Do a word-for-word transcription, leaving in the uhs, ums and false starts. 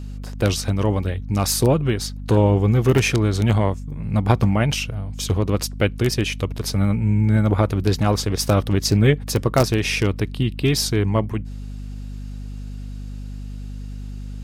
це теж згенерований на Sotheby's, то вони вирішили за нього набагато менше, всього двадцять п'ять тисяч, тобто це не, не набагато відрізнялося від стартової ціни. Це показує, що такі кейси, мабуть,